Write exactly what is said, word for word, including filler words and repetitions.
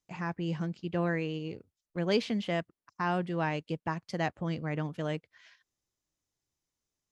happy, hunky-dory relationship, how do I get back to that point where I don't feel like